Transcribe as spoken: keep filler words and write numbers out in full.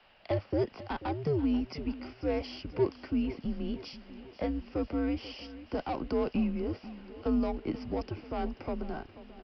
Efforts are underway to refresh Boat Quay's image and refurbish the outdoor areas along its waterfront promenade.